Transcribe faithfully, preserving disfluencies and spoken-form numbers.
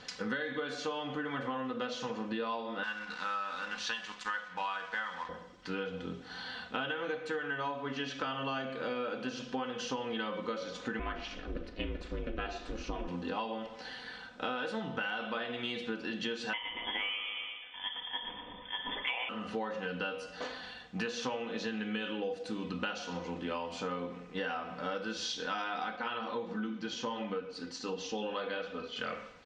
A very great song, pretty much one of the best songs of the album, and uh, an essential track by Paramore to listen to. Uh, then we got Turn It Off, which is kind of like uh, a disappointing song, you know, because it's pretty much in between the best two songs of the album. Uh, it's not bad by any means, but it just has unfortunate that this song is in the middle of two of the best songs of the album. So yeah, uh, this uh, I kind of overlooked this song, but it's still solid, I guess. But yeah.